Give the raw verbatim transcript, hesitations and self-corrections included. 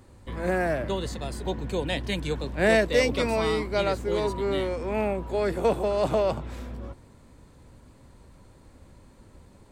えー、どうでしたか？すごく今日ね天気よくて、えー、天気もいいからすごく、ね、うん好評